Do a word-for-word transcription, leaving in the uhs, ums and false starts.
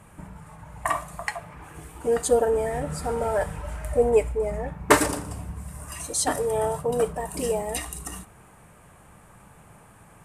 kencurnya sama kunyitnya, sisanya kunyit tadi ya.